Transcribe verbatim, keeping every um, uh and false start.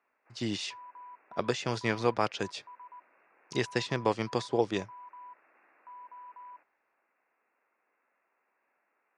dziś, aby się z nią zobaczyć. Jesteśmy bowiem posłowie.